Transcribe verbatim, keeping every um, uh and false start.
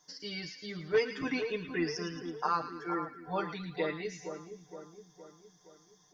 is eventually imprisoned after holding Dennis.